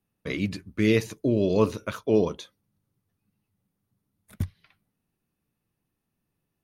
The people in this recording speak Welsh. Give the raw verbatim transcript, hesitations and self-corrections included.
dweud beth oedd eich od.